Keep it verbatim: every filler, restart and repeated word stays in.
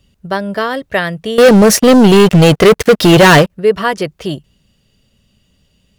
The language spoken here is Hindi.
बंगाल प्रांतीय मुस्लिम लीग नेतृत्व की राय विभाजित थी।